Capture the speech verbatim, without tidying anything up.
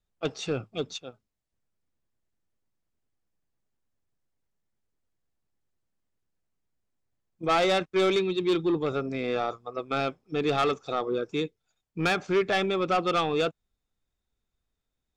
अच्छा अच्छा। भाई यार ट्रेवलिंग मुझे बिल्कुल पसंद नहीं है यार, मतलब मैं, मेरी हालत खराब हो जाती है। मैं फ्री टाइम में बता तो रहा हूँ यार।